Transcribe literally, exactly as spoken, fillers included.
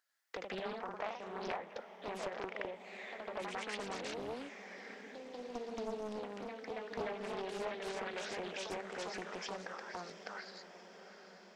te pide un puntaje muy alto. Piensa tú que el máximo de un la mayoría logra los seiscientos, setecientos puntos.